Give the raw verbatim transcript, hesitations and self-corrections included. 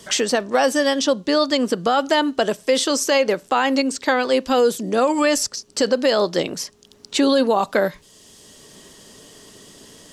Structures have residential buildings above them, but officials say their findings currently pose no risks to the buildings. Julie Walker.